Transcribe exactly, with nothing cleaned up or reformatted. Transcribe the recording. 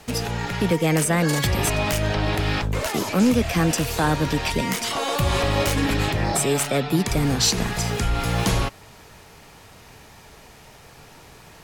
wie du gerne sein möchtest. Die ungekannte Farbe, die klingt. Sie ist der Beat deiner Stadt.